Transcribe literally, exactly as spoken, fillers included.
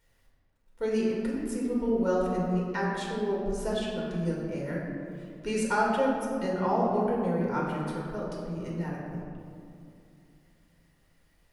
For the inconceivable wealth in the actual possession of the young heir, these objects and all ordinary objects were felt to be inadequate.